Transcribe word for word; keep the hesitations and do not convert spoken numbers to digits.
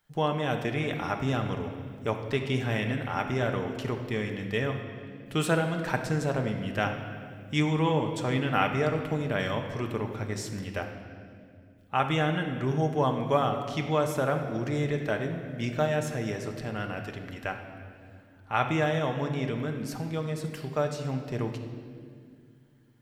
후함의 아들이 아비암으로 역대기 하에는 아비야로 기록되어 있는데요. 두 사람은 같은 사람입니다. 이후로 저희는 아비야로 통일하여 부르도록 하겠습니다. 아비야는 르호보암과 기브아 사람 우리엘의 딸인 미가야 사이에서 태어난 아들입니다. 아비야의 어머니 이름은 성경에서 두 가지 형태로